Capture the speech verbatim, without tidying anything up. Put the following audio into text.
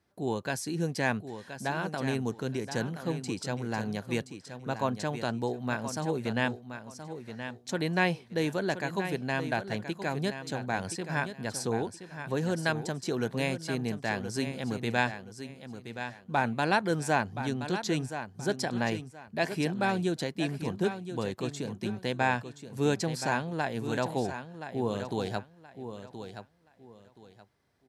của ca sĩ Hương Tràm đã tạo nên một cơn địa chấn không chỉ trong làng nhạc Việt mà còn trong toàn bộ mạng xã hội Việt Nam. Cho đến nay, đây vẫn là ca khúc Việt Nam đạt thành tích cao nhất trong bảng xếp hạng nhạc số với hơn năm trăm triệu lượt nghe trên nền tảng Zing em pê ba. Bản ballad đơn giản nhưng tốt trinh, rất chạm này đã khiến bao nhiêu trái tim thổn thức bởi câu chuyện tình tay ba vừa trong sáng lại vừa đau khổ của tuổi học.